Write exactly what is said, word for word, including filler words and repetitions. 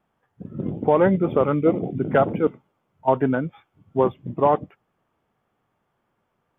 Following the surrender, the capture ordinance was brought